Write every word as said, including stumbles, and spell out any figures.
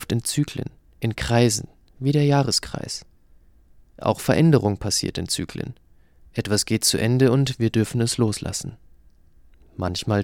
oft in Zyklen, in Kreisen, wie der Jahreskreis. Auch Veränderung passiert in Zyklen. Etwas geht zu Ende und wir dürfen es loslassen. Manchmal